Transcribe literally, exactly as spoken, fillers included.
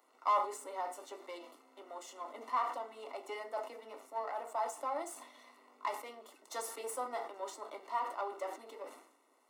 obviously had such a big emotional impact on me. I did end up giving it four out of five stars. I think just based on the emotional impact, I would definitely give it